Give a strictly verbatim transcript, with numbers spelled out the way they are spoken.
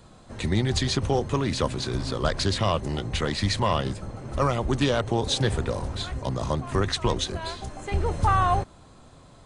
Community support police officers Alexis Harden and Tracy Smythe are out with the airport sniffer dogs on the hunt for explosives. Single file.